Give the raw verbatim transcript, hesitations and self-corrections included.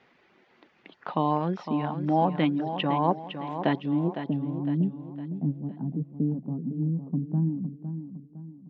Because you are more than your job, study, and what others say about you combined.